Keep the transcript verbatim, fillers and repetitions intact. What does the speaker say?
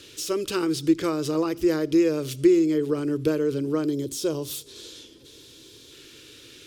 Sometimes because I like the idea of being a runner better than running itself.